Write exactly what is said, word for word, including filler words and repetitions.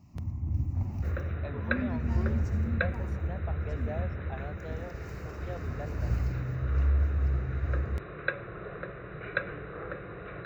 Elle remet en cause l'assassinat par gazage à l'intérieur des frontières de l'Allemagne.